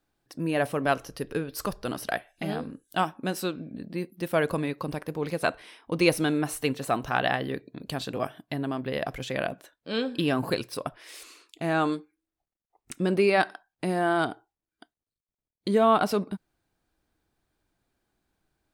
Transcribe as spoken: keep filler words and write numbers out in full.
mera formellt typ utskotten och sådär. Mm. Um, ja, men så det, det förekommer ju kontakter på olika sätt. Och det som är mest intressant här är ju kanske då när man blir approcherad mm. enskilt så. Um, men det, uh, ja alltså